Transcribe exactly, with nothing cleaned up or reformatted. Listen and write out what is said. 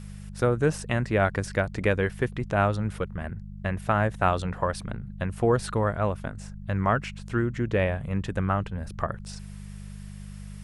So this Antiochus got together fifty thousand footmen, and five thousand horsemen, and fourscore elephants, and marched through Judea into the mountainous parts.